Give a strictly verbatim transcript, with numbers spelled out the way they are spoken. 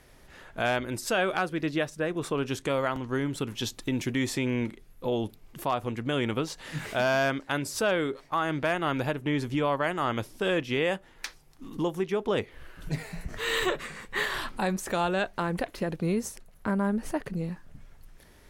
Um, and so, as we did yesterday, we'll sort of just go around the room, sort of just introducing all five hundred million of us. Um, and so, I am Ben, I'm the head of news of U R N, I'm a third year. Lovely jubbly. I'm Scarlett, I'm deputy head of news, and I'm a second year.